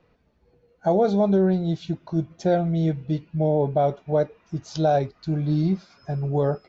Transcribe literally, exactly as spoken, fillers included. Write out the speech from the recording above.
I was wondering if you could tell me a bit more about what it's like to live and work